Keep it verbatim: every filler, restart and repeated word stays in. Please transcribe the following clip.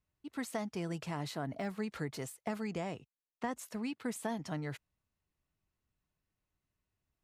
three percent daily cash on every purchase every day. That's three percent on your